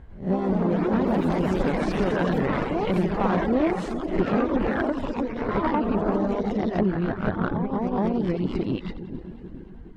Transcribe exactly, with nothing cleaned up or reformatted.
All ready to eat.